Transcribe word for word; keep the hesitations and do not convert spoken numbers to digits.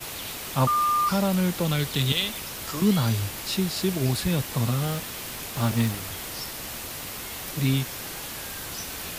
아브카란을 떠날 때에 그 나이 칠십오 세였더라. 아멘. 우리